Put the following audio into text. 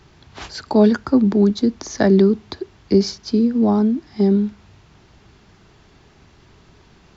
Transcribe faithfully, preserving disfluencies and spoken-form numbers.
сколько будет салют эс ти уан эм